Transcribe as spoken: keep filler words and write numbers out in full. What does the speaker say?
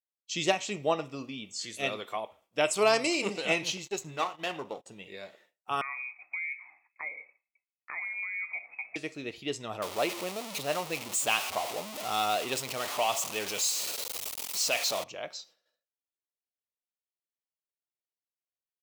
She's actually one of the leads. She's the other cop. That's what I mean. And she's just not memorable to me. Yeah. Um, Specifically that he doesn't know how to write women, because I don't think it's that problem. Uh, it doesn't come across that they're just sex objects.